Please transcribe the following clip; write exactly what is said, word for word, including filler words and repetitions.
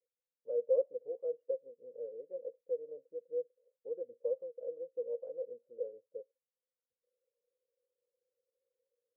Weil dort mit hochansteckenden Erregern experimentiert wird, wurde die Forschungseinrichtung auf einer Insel errichtet.